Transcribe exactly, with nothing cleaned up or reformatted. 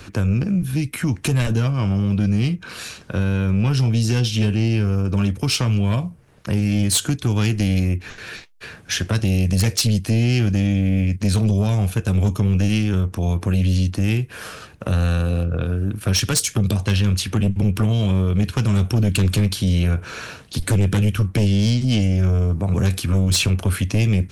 Tu as même vécu au Canada à un moment donné. Euh, moi, j'envisage d'y aller euh, dans les prochains mois. Et est-ce que tu aurais des, je sais pas, des, des activités, des, des endroits en fait à me recommander euh, pour pour les visiter? Euh, Enfin, je sais pas si tu peux me partager un petit peu les bons plans. Euh, mets-toi dans la peau de quelqu'un qui euh, qui connaît pas du tout le pays et euh, bon voilà, qui veut aussi en profiter, mais